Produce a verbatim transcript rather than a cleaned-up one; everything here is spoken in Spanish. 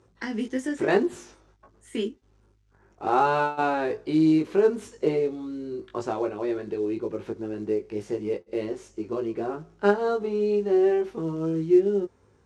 ¿Has visto esa serie? ¿Friends? Sí. Ah, y Friends, eh, o sea, bueno, obviamente ubico perfectamente qué serie es icónica. I'll be there for you.